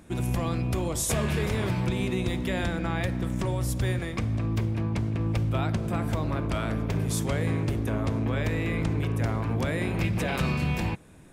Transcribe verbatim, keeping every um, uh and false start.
Through the front door, soaking and bleeding again, I hit the floor spinning. Backpack on my back, he's weighing me down, weighing me down, weighing me down.